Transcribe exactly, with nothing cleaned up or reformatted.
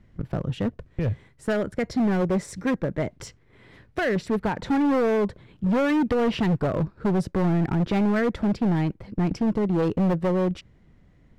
of fellowship. Yeah. So let's get to know this group a bit. First, we've got twenty-year-old Yuri Doroshenko, who was born on January twenty-ninth, nineteen thirty-eight in the village